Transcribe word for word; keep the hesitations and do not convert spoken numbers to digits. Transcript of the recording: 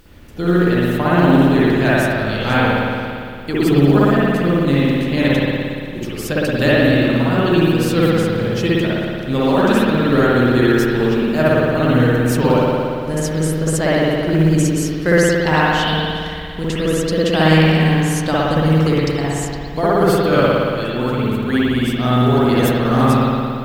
Third and final nuclear test on the island. It was a warhead codenamed Cannon, which was set to detonate a mile beneath the surface of Conchita in the largest underground nuclear explosion ever on American soil. This was the site of Greenpeace's first action, which was to try and stop a nuclear test. Barbara Stowe is working with Greenpeace on board the Esperanza.